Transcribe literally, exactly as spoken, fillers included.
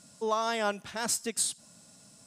rely on past experience